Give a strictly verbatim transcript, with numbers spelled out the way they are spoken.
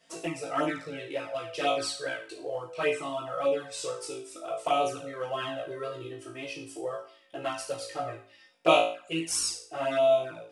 things that aren't included yet, like JavaScript or Python or other sorts of uh, files that we rely on that we really need information for, and that stuff's coming. But it's uh,